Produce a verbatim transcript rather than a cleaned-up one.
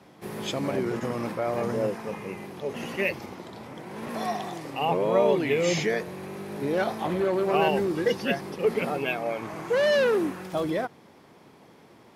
Somebody was doing a ballerina. Oh shit! Off-road, dude. Shit! Yeah, I'm the only one oh, that knew this. Took it on that one. Woo! Hell yeah!